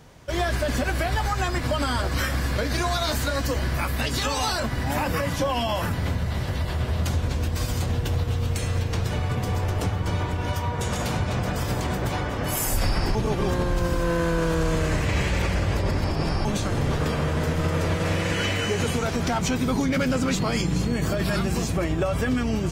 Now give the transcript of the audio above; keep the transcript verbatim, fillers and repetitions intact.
چرا ولمون نمیکنن؟ بگیر اون اسلحه‌تو. بگیر اون. خفه شو. یه تو صورتت کم شدی بگو اینه بندازمش پایین. چی میخوای بندازش پایین؟ لازم میمون